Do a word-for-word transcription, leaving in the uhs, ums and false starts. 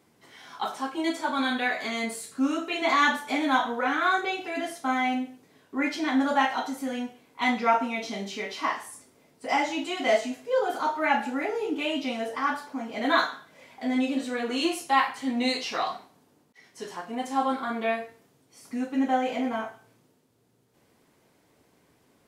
of tucking the tailbone under and scooping the abs in and up, rounding through the spine, reaching that middle back up to ceiling, and dropping your chin to your chest. So as you do this, you feel those upper abs really engaging, those abs pulling in and up. And then you can just release back to neutral. So tucking the tailbone under, scooping the belly in and up.